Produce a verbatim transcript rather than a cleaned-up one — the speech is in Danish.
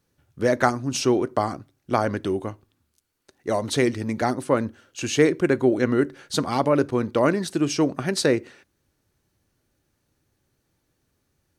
hver gang hun så et barn lege med dukker. Jeg omtalte hende engang for en socialpædagog, jeg mødte, som arbejdede på en døgninstitution, og han sagde,